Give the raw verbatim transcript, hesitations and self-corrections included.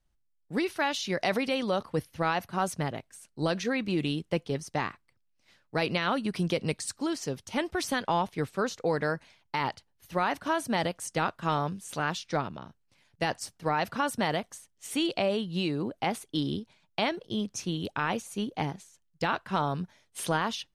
Refresh your everyday look with Thrive Causemetics, luxury beauty that gives back. Right now, you can get an exclusive ten percent off your first order at thrivecausemetics.com slash drama. That's Thrive Causemetics, C A U S E M E T I C S dot com slash